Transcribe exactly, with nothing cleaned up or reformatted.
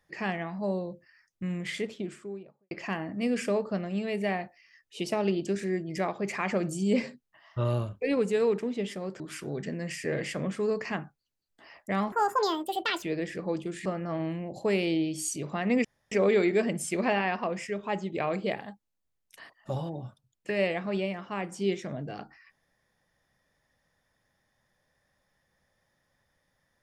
看，然后嗯，实体书也会看。那个时候可能因为在学校里，就是你知道会查手机，啊，所以我觉得我中学时候读书真的是什么书都看。然后后面就是大学的时候，就是可能会喜欢那个时候有一个很奇怪的爱好是话剧表演，哦，对，然后演演话剧什么的。